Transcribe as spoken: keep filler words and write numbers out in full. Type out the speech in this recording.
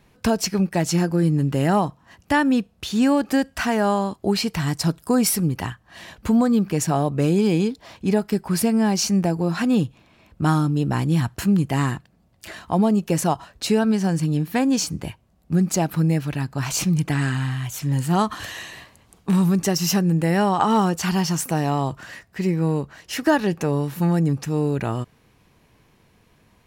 더 지금까지 하고 있는데요. 땀이 비 오듯 하여 옷이 다 젖고 있습니다. 부모님께서 매일 이렇게 고생하신다고 하니 마음이 많이 아픕니다. 어머니께서 주현미 선생님 팬이신데 문자 보내보라고 하십니다. 하시면서 문자 주셨는데요. 아, 잘하셨어요. 그리고 휴가를 또 부모님 두러